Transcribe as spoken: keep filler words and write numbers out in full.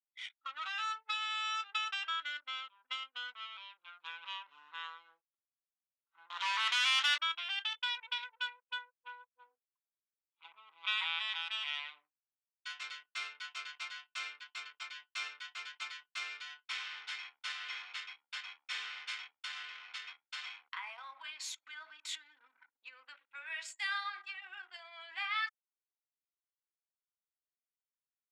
Will be true. You're the first down, you're the last.